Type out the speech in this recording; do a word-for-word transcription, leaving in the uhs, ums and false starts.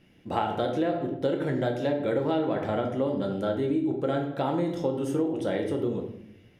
भारतांतल्या उत्तराखंडांतल्या गढवाल वाठारांतलो नंदा देवी उपरांत कामेत हो दुसरो उंचायेचो दोंगर.